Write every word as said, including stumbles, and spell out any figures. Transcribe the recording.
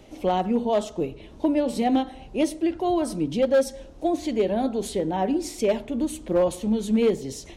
Flávio Roscoe. Romeu Zema explicou as medidas considerando o cenário incerto dos próximos meses.